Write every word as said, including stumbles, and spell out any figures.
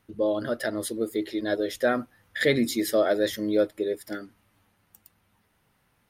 با آنها تناسب فکری نداشتم، خیلی چیزها ازشون یاد گرفتم.